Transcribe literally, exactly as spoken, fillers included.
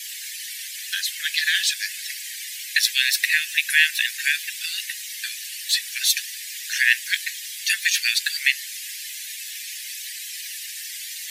That's what I get out of it. As well as Cowley Grounds and Grosvenor Park, there are walls in Bristol, Cranbrook, Tunbridge Wells Common,